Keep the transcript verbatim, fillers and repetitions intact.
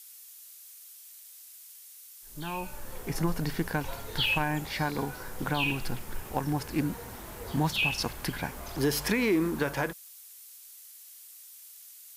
Now it's not difficult to find shallow groundwater almost in most parts of Tigray. The stream that had